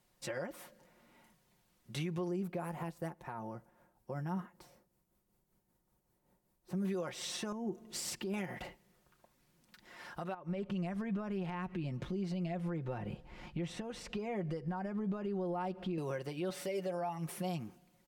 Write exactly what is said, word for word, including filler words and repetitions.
earth? Do you believe God has that power or not? Some of you are so scared about making everybody happy and pleasing everybody. You're so scared that not everybody will like you or that you'll say the wrong thing.